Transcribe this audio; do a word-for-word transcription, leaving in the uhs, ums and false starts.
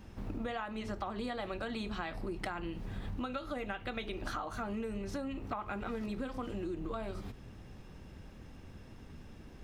เวลามีสตอรี่อะไรมันก็รีพายคุยกันมันก็เคยนัดกันไปกินข้าวครั้งหนึ่งซึ่งตอนนั้นมันมีเพื่อนคนอื่นๆด้วย